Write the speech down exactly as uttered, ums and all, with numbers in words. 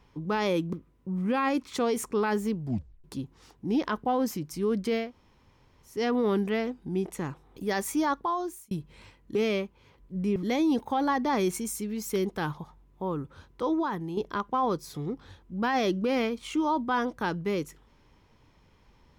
gba ẹ̀gbẹ́ right choice classic boutique ní apá òsì tí ó jẹ́ seven hundred mítà. Yà sí apá òsì lẹ́ di lẹ́yìn Kọ́ládàísí Civic Center Hall tó wà ní apá ọ̀tún. Gba ẹ̀gbẹ́ Sure Bank Bet